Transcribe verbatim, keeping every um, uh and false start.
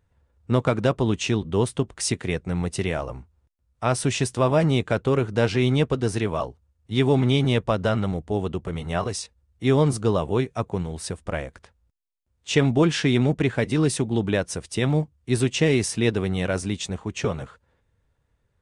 Но когда получил доступ к секретным материалам, о существовании которых даже и не подозревал, его мнение по данному поводу поменялось, и он с головой окунулся в проект. Чем больше ему приходилось углубляться в тему, изучая исследования различных ученых,